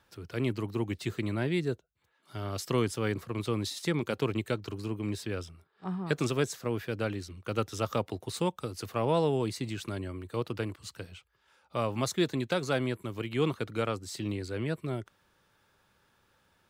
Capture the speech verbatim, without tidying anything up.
Они друг друга тихо ненавидят, строят свои информационные системы, которые никак друг с другом не связаны. Ага. Это называется цифровой феодализм. Когда ты захапал кусок, оцифровал его и сидишь на нем, никого туда не пускаешь. А в Москве это не так заметно, в регионах это гораздо сильнее заметно.